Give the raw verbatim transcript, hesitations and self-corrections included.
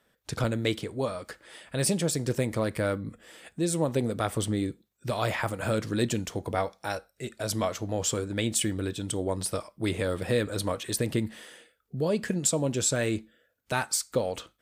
to kind of make it work. And it's interesting to think like, um, this is one thing that baffles me, that I haven't heard religion talk about at, as much, or more so the mainstream religions or ones that we hear over here as much, is thinking, why couldn't someone just say, that's God?